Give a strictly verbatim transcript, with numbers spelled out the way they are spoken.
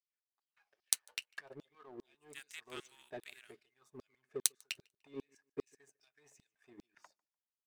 Carnívoro huraño y cazador solitario de pequeños mamíferos, reptiles, peces, aves y anfibios.